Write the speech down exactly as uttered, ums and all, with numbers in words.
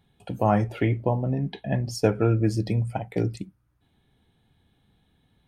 by three permanent and several visiting faculty.